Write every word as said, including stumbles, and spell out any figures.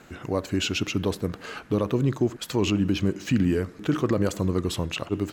łatwiejszy, szybszy dostęp do ratowników, stworzylibyśmy filię tylko dla miasta Nowego Sącza, żeby